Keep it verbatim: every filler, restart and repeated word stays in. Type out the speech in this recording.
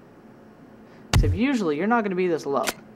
So usually you're not going to be this low.